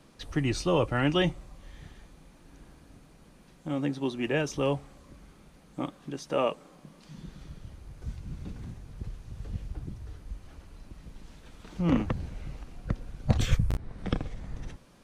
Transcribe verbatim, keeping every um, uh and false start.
It's pretty slow apparently. I don't think it's supposed to be that slow. Oh, it just stopped. Hmm.